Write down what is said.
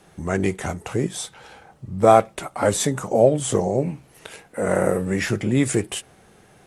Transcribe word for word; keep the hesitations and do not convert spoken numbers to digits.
many countries, but I think also uh, we should leave it